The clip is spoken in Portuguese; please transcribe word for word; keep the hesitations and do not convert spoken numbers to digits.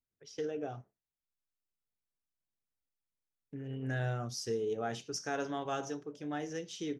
Vai ser legal. Não sei, eu acho que os caras malvados é um pouquinho mais antigo.